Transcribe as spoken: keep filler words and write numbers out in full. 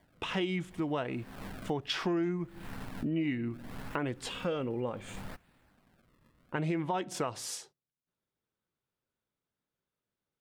paved the way for true, new, and eternal life. And he invites us